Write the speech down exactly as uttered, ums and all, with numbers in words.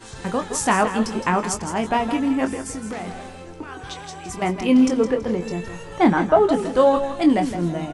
I got Sal into the outer sty by giving her bits of bread. While Chickadee went in to look at the litter. Then I bolted the door and left them there.